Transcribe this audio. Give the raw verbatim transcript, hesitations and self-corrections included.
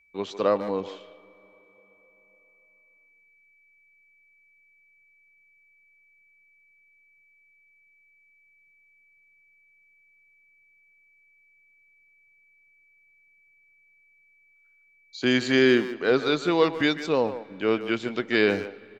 Los tramos. Sí, sí, es, es igual pienso. Yo, yo siento que